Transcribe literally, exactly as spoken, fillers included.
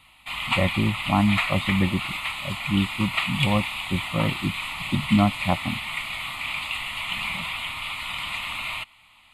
That is one possibility, but we could both prefer it did not happen.